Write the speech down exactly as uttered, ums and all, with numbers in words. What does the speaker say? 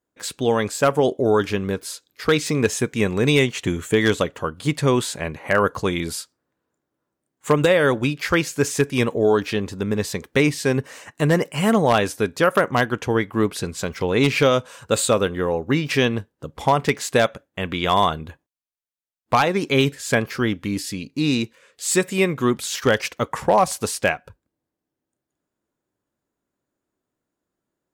exploring several origin myths, tracing the Scythian lineage to figures like Targetos and Heracles. From there, we trace the Scythian origin to the Minisink Basin, and then analyze the different migratory groups in Central Asia, the southern Ural region, the Pontic steppe, and beyond. By the eighth century B C E, Scythian groups stretched across the steppe.